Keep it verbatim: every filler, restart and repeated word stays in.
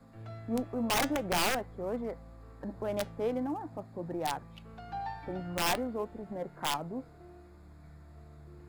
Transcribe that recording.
E o, o mais legal é que hoje o N F T ele não é só sobre arte. Tem vários outros mercados